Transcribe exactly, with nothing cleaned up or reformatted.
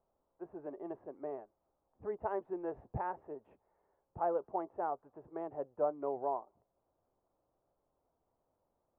This is an innocent man. Three times in this passage, Pilate points out that this man had done no wrong.